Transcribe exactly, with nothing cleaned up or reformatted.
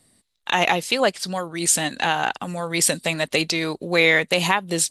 I, I feel like it's more recent, uh, a more recent thing that they do where they have this